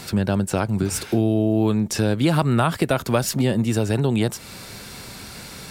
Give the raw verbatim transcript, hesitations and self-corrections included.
du mir damit sagen willst. Und äh, wir haben nachgedacht, was wir in dieser Sendung jetzt